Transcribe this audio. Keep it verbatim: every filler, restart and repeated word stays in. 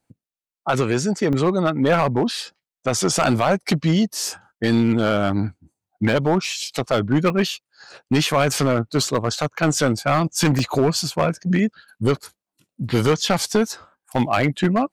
Also wir sind hier im sogenannten Meererbusch. Das ist ein Waldgebiet in ähm, Meerbusch, Stadtteil Büderich, nicht weit von der Düsseldorfer Stadtgrenze entfernt. Ziemlich großes Waldgebiet, wird bewirtschaftet vom Eigentümer.